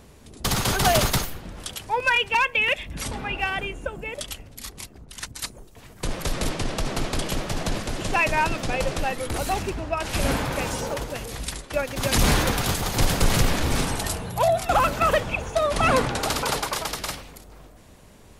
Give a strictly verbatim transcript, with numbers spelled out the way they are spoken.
Oh my god, dude! Oh my god, he's so good! This guy, I haven't played a player. I know people watching on this game so quick. Go on, give me a Oh my god, he's so low!